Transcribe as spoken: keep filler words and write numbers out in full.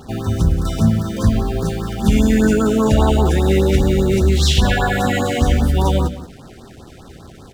You always shine for me.